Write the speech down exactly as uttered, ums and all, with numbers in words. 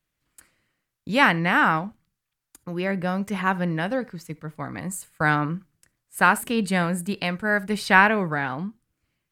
Yeah, now we are going to have another acoustic performance from Sasuke Jones, the Emperor of the Shadow Realm.